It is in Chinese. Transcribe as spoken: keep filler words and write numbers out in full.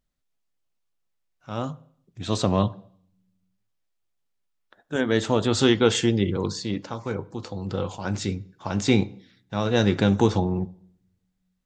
啊，你说什么？对，没错，就是一个虚拟游戏，它会有不同的环境环境，然后让你跟不同